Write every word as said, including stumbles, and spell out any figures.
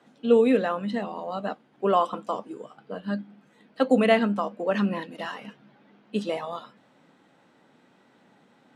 รู้อยู่แล้วไม่ใช่หรอว่าแบบกูรอคำตอบอยู่อะแล้วถ้าถ้ากูไม่ได้คำตอบกูก็ทำงานไม่ได้อะอีกแล้วอะ